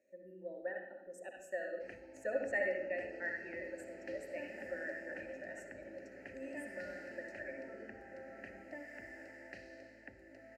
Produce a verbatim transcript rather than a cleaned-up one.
And we will wrap up this episode. So excited you guys are here listening to this. Thank you for your interest in maternity and maternity.